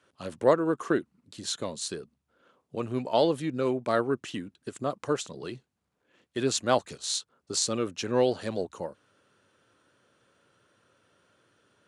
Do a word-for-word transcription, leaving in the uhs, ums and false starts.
I've brought a recruit, Giscon said, one whom all of you know by repute, if not personally. It is Malchus, the son of General Hamilcar.